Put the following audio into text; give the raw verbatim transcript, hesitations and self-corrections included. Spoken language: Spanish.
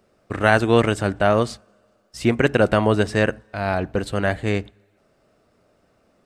rasgos resaltados, siempre tratamos de hacer al personaje